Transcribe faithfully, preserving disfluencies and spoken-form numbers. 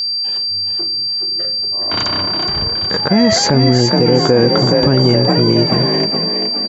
Какая самая дорогая компания в мире?